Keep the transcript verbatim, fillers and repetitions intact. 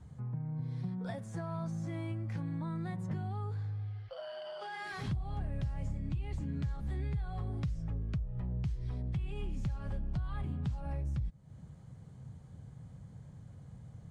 Let's all sing, come on, let's go. Four eyes and ears and mouth and nose. These are the body parts